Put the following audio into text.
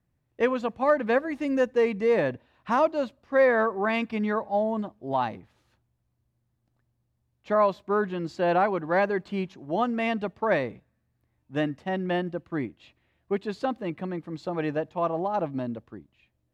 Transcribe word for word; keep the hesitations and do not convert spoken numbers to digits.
It was a part of everything that they did. How does prayer rank in your own life? Charles Spurgeon said, "I would rather teach one man to pray than ten men to preach," which is something coming from somebody that taught a lot of men to preach.